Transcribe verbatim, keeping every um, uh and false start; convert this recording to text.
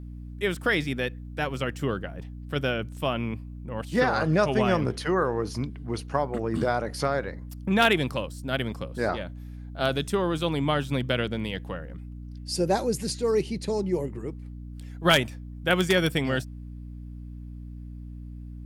it was crazy that that was our tour guide for the fun North Shore. Yeah, nothing Hawaiian. On the tour was was probably that exciting. Not even close. Not even close. Yeah. yeah. Uh, the tour was only marginally better than the aquarium. So that was the story he told your group. Right. That was the other thing where